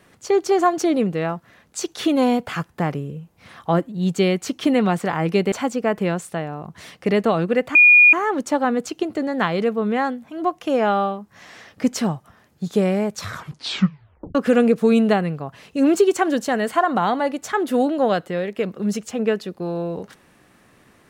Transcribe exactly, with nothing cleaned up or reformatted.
칠칠삼칠 님도요. 치킨의 닭다리. 어, 이제 치킨의 맛을 알게 된 차지가 되었어요. 그래도 얼굴에 다 묻혀가며 치킨 뜯는 아이를 보면 행복해요. 그쵸? 이게 참 또 그런 게 보인다는 거. 이 음식이 참 좋지 않아요? 사람 마음 알기 참 좋은 것 같아요. 이렇게 음식 챙겨주고.